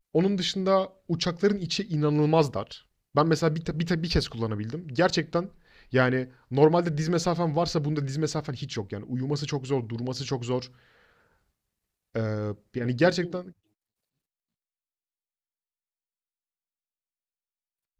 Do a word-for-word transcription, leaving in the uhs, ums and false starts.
Onun dışında uçakların içi inanılmaz dar. Ben mesela bir, bir, bir kez kullanabildim. Gerçekten yani normalde diz mesafen varsa bunda diz mesafen hiç yok. Yani uyuması çok zor, durması çok zor. Ee, yani gerçekten